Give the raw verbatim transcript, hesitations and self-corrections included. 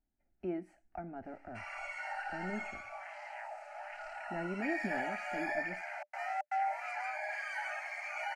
is our Mother Earth, or nature. Now you may have noticed that you ever